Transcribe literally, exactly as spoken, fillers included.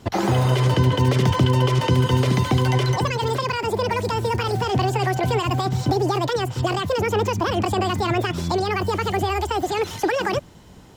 Del Villar de Cañas, las reacciones no se han hecho esperar. El presidente de Castilla-La Mancha, Emiliano García Paje, ha considerado que esta decisión supone una coherencia